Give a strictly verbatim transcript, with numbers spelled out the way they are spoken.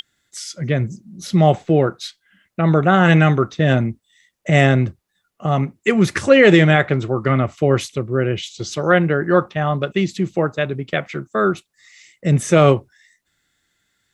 again, small forts, number nine and number ten. And um, it was clear the Americans were going to force the British to surrender at Yorktown, but these two forts had to be captured first. And so